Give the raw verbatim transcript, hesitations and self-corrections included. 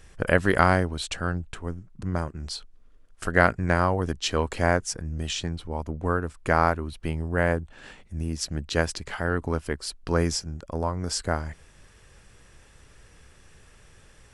but every eye was turned toward the mountains. Forgotten now were the Chilcats and missions, while the word of God was being read in these majestic hieroglyphics blazoned along the sky.